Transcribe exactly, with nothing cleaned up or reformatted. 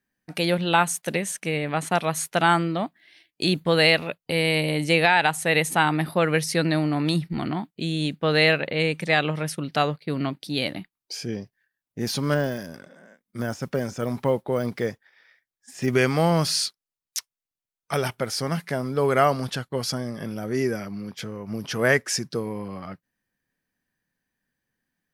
aquellos lastres que vas arrastrando y poder eh, llegar a ser esa mejor versión de uno mismo, ¿no? Y poder eh, crear los resultados que uno quiere. Sí, y eso me, me hace pensar un poco en que si vemos a las personas que han logrado muchas cosas en, en la vida, mucho, mucho éxito,